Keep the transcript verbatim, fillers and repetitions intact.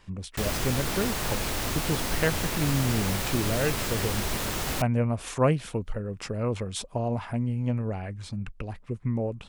and was dressed in a greatcoat, which was perfectly new and too large for him, and in a frightful pair of trousers, all hanging in rags and black with mud.